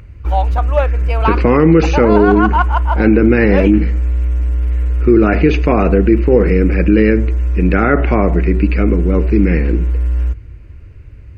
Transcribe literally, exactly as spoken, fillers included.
The farm was sold, and the man who, like his father before him, had lived in dire poverty, become a wealthy man.